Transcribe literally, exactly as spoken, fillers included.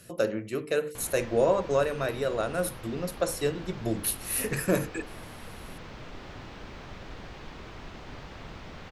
vontade. Um dia eu quero estar igual a Glória Maria lá nas dunas, passeando de buggy.